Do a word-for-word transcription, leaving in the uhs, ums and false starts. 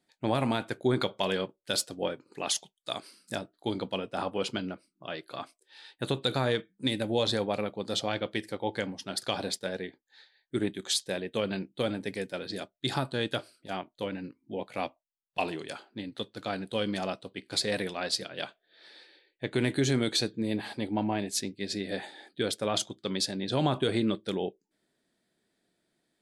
No varmaan, että kuinka paljon tästä voi laskuttaa ja kuinka paljon tähän voisi mennä aikaa. Ja totta kai niitä vuosien varrella, kun tässä on aika pitkä kokemus näistä kahdesta eri yrityksestä, eli toinen, toinen tekee tällaisia pihatöitä ja toinen vuokraa paljuja, niin totta kai ne toimialat on pikkasen erilaisia. Ja, ja kyllä ne kysymykset, niin, niin kuin mä mainitsinkin siihen työstä laskuttamiseen, niin se oma työhinnoittelu